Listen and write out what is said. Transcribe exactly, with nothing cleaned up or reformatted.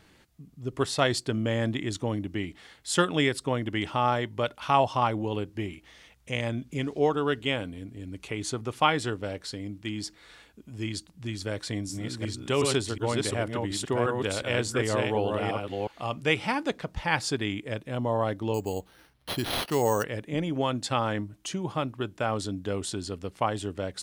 the precise demand is going to be. Certainly it's going to be high, but how high will it be? And in order, again, in, in the case of the Pfizer vaccine, these these these vaccines, these, these doses are going to have to be stored uh, as they are rolled out. Um, they have the capacity at M R I Global to store at any one time two hundred thousand doses of the Pfizer vaccine.